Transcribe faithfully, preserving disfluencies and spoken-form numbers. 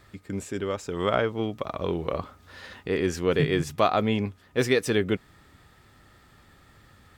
You consider us a rival, but oh well, it is what it is. But I mean, let's get to the good.